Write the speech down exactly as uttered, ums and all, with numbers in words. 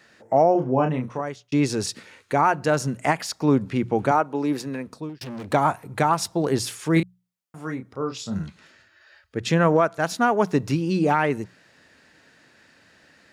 all one in Christ Jesus. God doesn't exclude people. God believes in inclusion. The go- gospel is free for every person. But you know what? That's not what the D E I... The